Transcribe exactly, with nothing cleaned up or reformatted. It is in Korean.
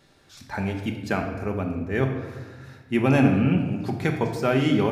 당의 입장 들어봤는데요. 이번에는 국회 법사위